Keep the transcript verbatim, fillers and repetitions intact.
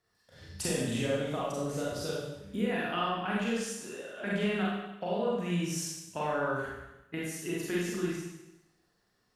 Tim, did you have any thoughts on this episode? Yeah, um, I just again, all of these are it's it's basically